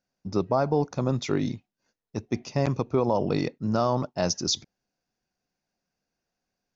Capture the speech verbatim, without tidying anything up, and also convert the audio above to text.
The Bible commentary, it became popularly known as this book.